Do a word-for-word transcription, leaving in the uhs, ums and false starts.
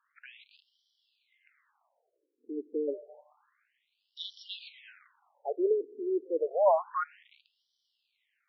I do not see you for the walk.